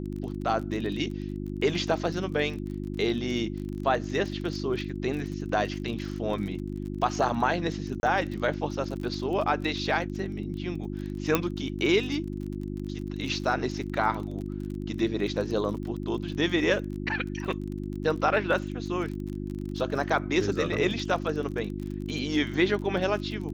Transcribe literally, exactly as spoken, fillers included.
por estar dele ali, ele está fazendo bem. Ele fazer essas pessoas que têm necessidade, que têm fome, passar mais necessidade, vai forçar essa pessoa a deixar de ser mendigo, sendo que ele, que está nesse cargo, que deveria estar zelando por todos, deveria tentar ajudar essas pessoas. Só que na cabeça Exatamente. dele, ele está fazendo bem. E, e veja como é relativo,